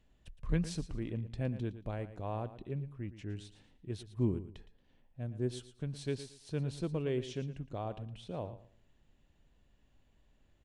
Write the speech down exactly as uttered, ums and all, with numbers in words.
principally intended by God in creatures, is good, and this consists in assimilation to God himself.